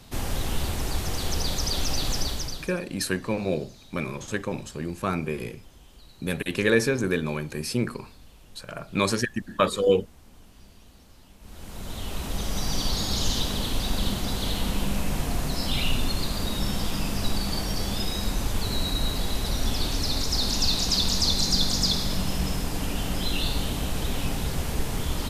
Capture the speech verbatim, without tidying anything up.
Y soy como, bueno, no soy como, soy un fan de, de Enrique Iglesias desde el noventa y cinco. O sea, no sé si a ti te pasó.